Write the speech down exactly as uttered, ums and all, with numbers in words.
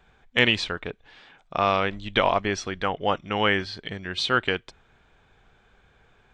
any circuit. Uh, and you don't, obviously don't want noise in your circuit.